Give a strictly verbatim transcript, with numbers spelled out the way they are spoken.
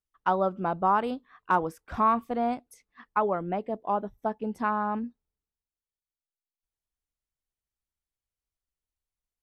I loved my body. I was confident. I wore makeup all the fucking time.